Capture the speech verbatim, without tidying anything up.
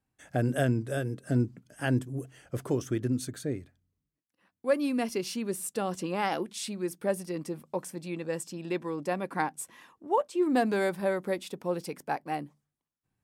And, and, and, and, and of course, we didn't succeed. When you met her, she was starting out. She was president of Oxford University Liberal Democrats. What do you remember of her approach to politics back then?